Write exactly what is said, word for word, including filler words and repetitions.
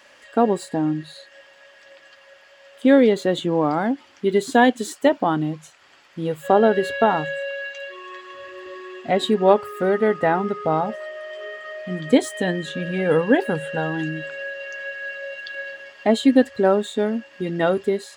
cobblestones. Curious as you are, you decide to step on it, and you follow this path. As you walk further down the path, in the distance you hear a river flowing. As you get closer, you notice